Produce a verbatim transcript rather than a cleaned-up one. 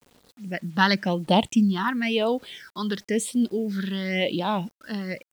bel ik al dertien jaar met jou ondertussen over uh, ja, uh,